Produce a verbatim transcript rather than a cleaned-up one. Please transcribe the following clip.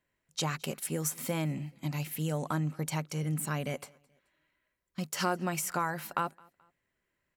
Jacket feels thin, and I feel unprotected inside it. I tug my scarf up.